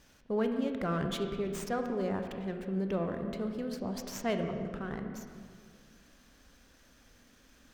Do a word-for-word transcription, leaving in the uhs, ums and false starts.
But when he had gone, she peered stealthily after him from the door until he was lost to sight among the pines.